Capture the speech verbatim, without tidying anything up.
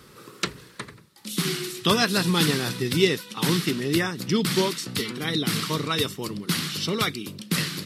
Todas las mañanas de diez a once y media, Jukebox te trae la mejor radio fórmula. Solo aquí,